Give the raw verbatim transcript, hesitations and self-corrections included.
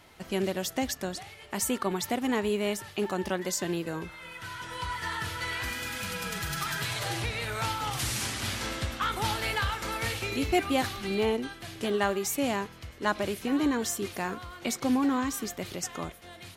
de los textos, así como Esther Benavides en control de sonido. Dice Pierre Brunel que en la Odisea la aparición de Nausicaa es como un oasis de frescor.